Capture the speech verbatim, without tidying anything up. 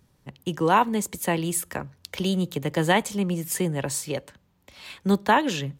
и главная специалистка клиники доказательной медицины «Рассвет». Но также